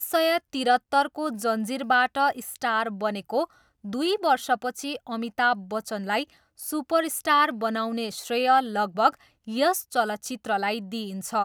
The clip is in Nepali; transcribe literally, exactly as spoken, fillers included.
सय तिरत्तरको जन्जिरबाट स्टार बनेको दुई वर्षपछि अमिताभ बच्चनलाई सुपरस्टार बनाउने श्रेय लगभग यस चलचित्रलाई दिइन्छ।